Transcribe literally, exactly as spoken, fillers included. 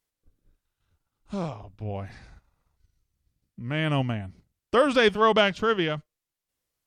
Oh, boy. Man, oh, man. Thursday Throwback Trivia.